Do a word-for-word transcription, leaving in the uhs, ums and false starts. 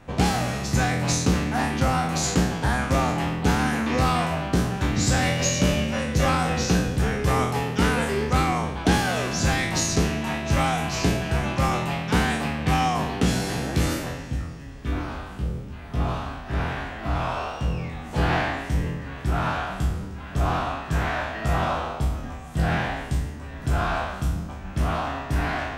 Sex and drugs and rock and roll. Sex and drugs and rock and roll. Sex and drugs and rock and roll. Rock and roll. Sex, drugs, rock and roll. Sex, drugs, rock and roll.